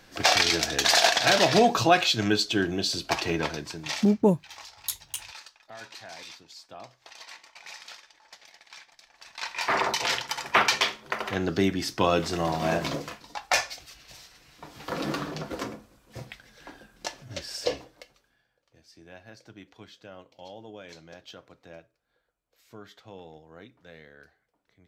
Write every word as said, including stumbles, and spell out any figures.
Potato Heads. I have a whole collection of Mister and Missus Potato Heads in our tags of stuff. And the baby spuds and all that. Let's see. Yeah, see, that has to be pushed down all the way to match up with that first hole right there. Can you